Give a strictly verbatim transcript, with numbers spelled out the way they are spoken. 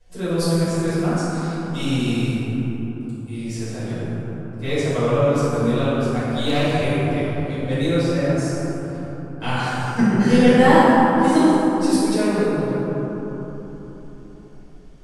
Entre dos semestres más y, y se salió. ¿Qué? Se apagó, se prendió la luz. Aquí hay gente. Bienvenidos seas. Ah. ¿De verdad?